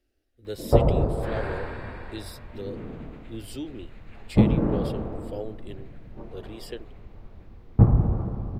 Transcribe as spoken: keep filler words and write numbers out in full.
The city flower is the Uzumi cherry blossom found in a recent